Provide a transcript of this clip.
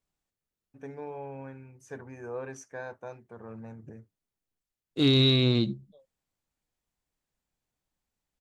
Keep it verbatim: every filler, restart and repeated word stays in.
Tengo en servidores cada tanto realmente. Eh,